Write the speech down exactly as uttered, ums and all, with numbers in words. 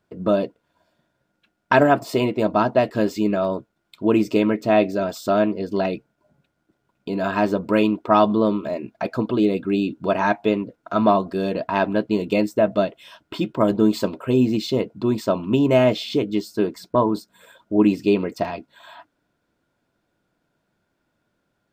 but I don't have to say anything about that because, you know, Woody's Gamertag's uh, son is like, you know, has a brain problem, and I completely agree what happened. I'm all good. I have nothing against that, but people are doing some crazy shit, doing some mean-ass shit just to expose Woody's Gamertag.